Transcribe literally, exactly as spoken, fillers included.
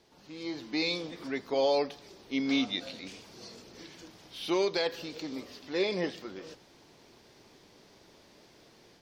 He is being recalled immediately so that he can explain his position.